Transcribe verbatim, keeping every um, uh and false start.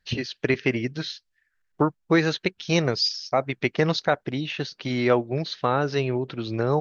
lanches preferidos por coisas pequenas, sabe? Pequenos caprichos que alguns fazem, outros não.